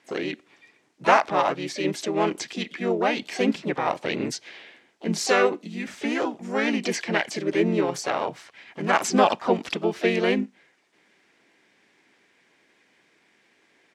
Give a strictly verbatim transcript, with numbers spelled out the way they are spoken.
sleep, that part of you seems to want to keep you awake thinking about things. And so you feel really disconnected within yourself, and that's not a comfortable feeling.